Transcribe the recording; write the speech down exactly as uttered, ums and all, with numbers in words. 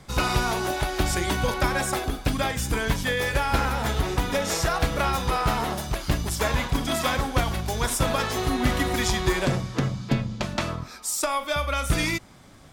Sem importar essa cultura estrangeira, deixa pra lá. Os velhos os velhos é um bom, é samba de cuíca e frigideira. Salve ao Brasil!